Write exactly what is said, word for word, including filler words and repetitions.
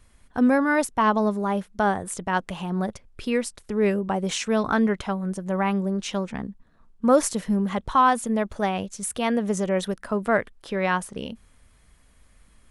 A murmurous babble of life buzzed about the hamlet, pierced through by the shrill undertones of the wrangling children, most of whom had paused in their play to scan the visitors with covert curiosity.